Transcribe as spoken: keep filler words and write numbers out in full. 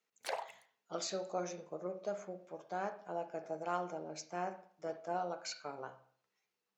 El seu cos incorrupte fou portat a la catedral de l'estat de Tlaxcala.